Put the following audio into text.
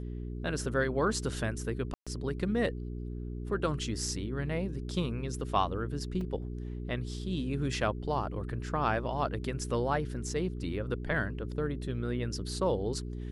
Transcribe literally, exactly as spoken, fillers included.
That is the very worst offense they could possibly commit. For don't you see, Renee, the king is the father of his people, and he who shall plot or contrive aught against the life and safety of the parent of thirty-two millions of souls